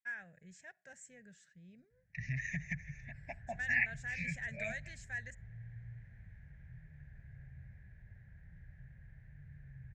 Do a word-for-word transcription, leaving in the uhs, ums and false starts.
Wow, ich habe das hier geschrieben. Ich meine, wahrscheinlich eindeutig, weil es